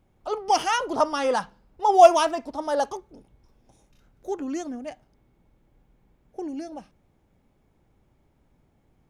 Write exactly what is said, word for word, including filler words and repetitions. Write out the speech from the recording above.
แล้วมาห้ามกูทำไมล่ะมาโวยวายใส่กูทำไมล่ะก็พูดรู้เรื่องไหมเนี่ยพูดรู้เรื่องป่ะ